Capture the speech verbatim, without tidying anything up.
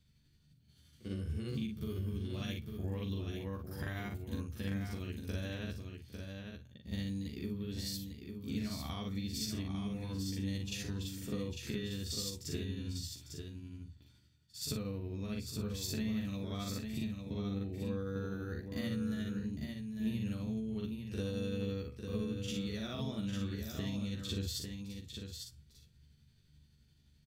Mm-hmm. People who like World of Warcraft and things like that, like that, and it was, and it was you know, obviously you know, more obviously miniatures focused, focused and, and so, like so we're saying, a lot of people were, and then, and then, you know, with the, the O G L and everything, it just, it just.